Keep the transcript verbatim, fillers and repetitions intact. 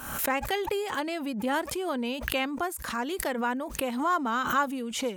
Faculty અને વિદ્યાર્થીઓને campus ખાલી કરવાનું કહેવામાં આવ્યું છે.